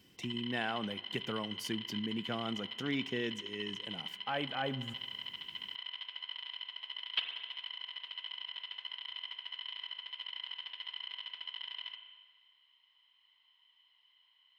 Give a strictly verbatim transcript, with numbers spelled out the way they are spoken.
team now, and they get their own suits and mini cons. Like three kids is enough. I I.